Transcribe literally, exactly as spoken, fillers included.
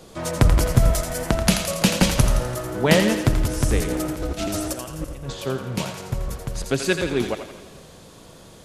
When sale is done in a certain way, specifically what